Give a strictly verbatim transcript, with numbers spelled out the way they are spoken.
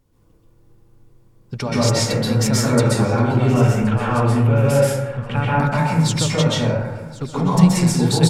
The driver stepped to the accelerator, realizing the car was in reverse and plowed back into the structure, but couldn't take his also